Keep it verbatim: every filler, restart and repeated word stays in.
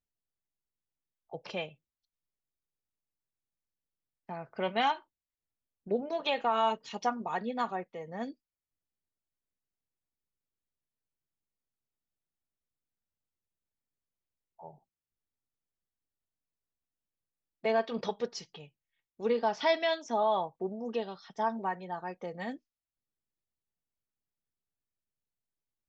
오케이. 자, 그러면 몸무게가 가장 많이 나갈 때는 어, 내가 좀 덧붙일게. 우리가 살면서 몸무게가 가장 많이 나갈 때는